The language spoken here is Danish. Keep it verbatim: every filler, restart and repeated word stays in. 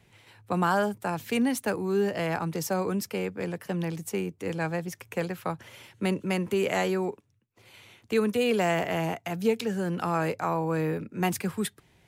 hvor meget der findes derude af, om det så er ondskab eller kriminalitet, eller hvad vi skal kalde det for. Men, men det er jo det er jo en del af, af, af virkeligheden, og, og øh, man skal huske